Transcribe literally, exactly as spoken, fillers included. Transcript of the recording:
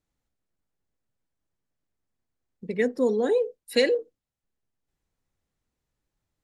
بجد والله؟ فيلم؟